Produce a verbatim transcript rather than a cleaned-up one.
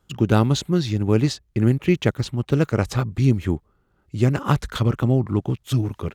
گدامس منٛز ینہٕ وٲلس انوینٹری چیکس متعلق رژھاہ بیم ہیُو ینہٕ اتھ خبر کمو لوٗکو ژوٗر کٔر۔